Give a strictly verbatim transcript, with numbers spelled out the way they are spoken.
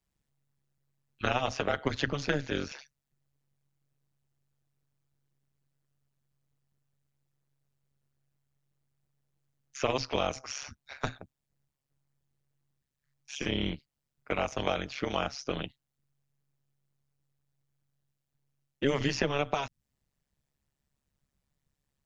Não, você vai curtir com certeza. Só os clássicos. Sim, Coração Valente, filmaço também. Eu vi semana passada.